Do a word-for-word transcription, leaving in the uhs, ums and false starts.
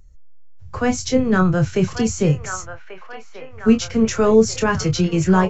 Question number fifty-six. Which control strategy is likely